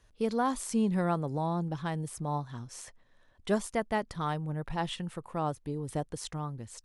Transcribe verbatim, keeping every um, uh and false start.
He had last seen her on the lawn behind the small house, just at that time when her passion for Crosbie was at the strongest.